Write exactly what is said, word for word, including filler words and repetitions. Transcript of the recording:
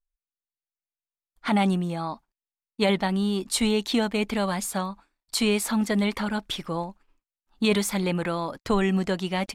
하나님이여, 열방이 주의 기업에 들어와서 주의 성전을 더럽히고 예루살렘으로 돌무더기가